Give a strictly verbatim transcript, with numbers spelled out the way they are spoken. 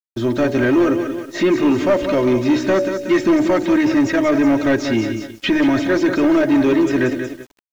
rezultatele lor, simplul fapt că au existat este un factor esențial al democrației și demonstrează că una din dorințele